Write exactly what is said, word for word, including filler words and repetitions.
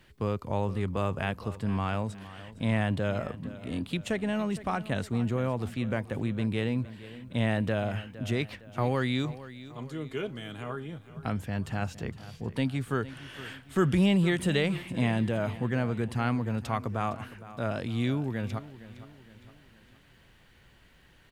book, all of the above at Clifton Miles. And, uh, and keep checking in on these podcasts. We enjoy all the feedback that we've been getting. And uh, Jake, how are you? I'm doing good, man. How are you? I'm fantastic. Well, thank you for for being here today. And uh, we're going to have a good time. We're going to talk about uh, you. We're going to talk...